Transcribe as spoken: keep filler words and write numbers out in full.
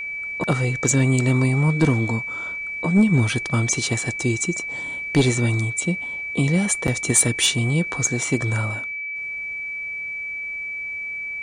Вы позвонили моему другу. Он не может вам сейчас ответить. Перезвоните или оставьте сообщение после сигнала.